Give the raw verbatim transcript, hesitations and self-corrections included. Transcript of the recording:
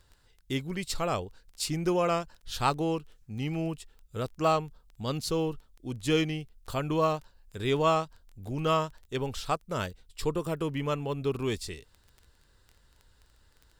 এগুলি ছাড়াও ছিন্দওয়াড়া, সাগর, নিমুচ, রতলাম, মন্দসৌর, উজ্জয়িনী, খান্ডোয়া, রেওয়া, গুনা এবং সাতনায় ছোটখাটো বিমানবন্দর রয়েছে।